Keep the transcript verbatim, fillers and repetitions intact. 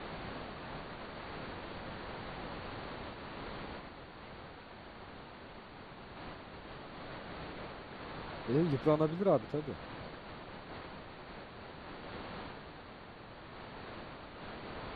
E, yıpranabilir abi tabii.